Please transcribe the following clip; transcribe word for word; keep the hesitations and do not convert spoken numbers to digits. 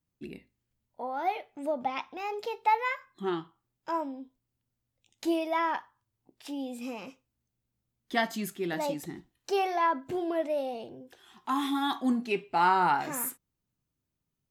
लिए। और वो बैटमैन की तरह हाँ um, केला चीज है। क्या चीज केला like, चीज है? केला बूमरैंग। हाँ उनके पास हाँ.